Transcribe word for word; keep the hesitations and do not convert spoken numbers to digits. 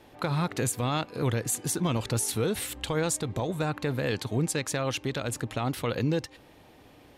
Gehakt. Es war oder es ist immer noch das zwölf teuerste Bauwerk der Welt. Rund sechs Jahre später als geplant vollendet.